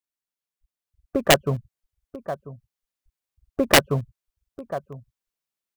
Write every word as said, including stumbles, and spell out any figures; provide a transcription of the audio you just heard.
Pikachu, Pikachu, Pikachu, Pikachu.